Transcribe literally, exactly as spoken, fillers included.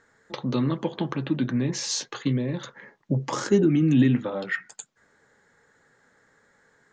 D'un important plateau de gneiss primaire où prédomine l'élevage.